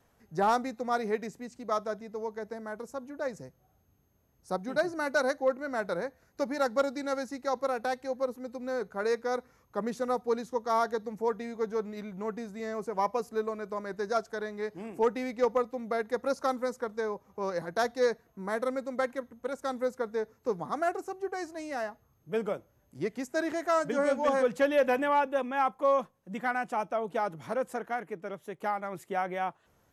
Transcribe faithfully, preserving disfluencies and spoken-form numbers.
जहां भी तुम्हारी हेट स्पीच की बात आती है तो वो कहते हैं मैटर सब जुडाइज है, सब जुडाइज मैटर है, कोर्ट में मैटर है। तो फिर अकबरुद्दीन अवैसी के ऊपर अटैक के ऊपर उसमें तुमने खड़े कर कमिश्नर ऑफ पुलिस को कहा कि तुम फोर टीवी को जो नोटिस दिए हैं उसे वापस ले लो, नहीं तो हम एहतजाज करेंगे। फोर टीवी के ऊपर तुम बैठ के प्रेस कॉन्फ्रेंस करते हो, अटैक के मैटर में तुम बैठ के प्रेस कॉन्फ्रेंस करते हो, तो वहां मैटर सब जुडाइज नहीं आया। बिल्कुल, ये किस तरीके का जो है वो है। चलिए धन्यवाद। मैं आपको दिखाना चाहता हूं कि आज भारत सरकार की तरफ से क्या अनाउंस किया गया।